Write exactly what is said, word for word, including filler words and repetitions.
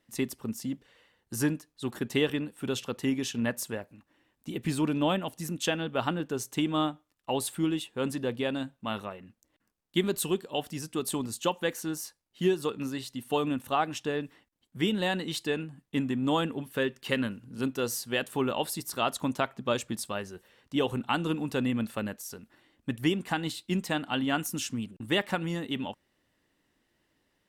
Prinzip sind so Kriterien für das strategische Netzwerken. Die Episode neun auf diesem Channel behandelt das Thema ausführlich, hören Sie da gerne mal rein. Gehen wir zurück auf die Situation des Jobwechsels. Hier sollten Sie sich die folgenden Fragen stellen. Wen lerne ich denn in dem neuen Umfeld kennen? Sind das wertvolle Aufsichtsratskontakte beispielsweise, die auch in anderen Unternehmen vernetzt sind? Mit wem kann ich intern Allianzen schmieden? Wer kann mir eben auch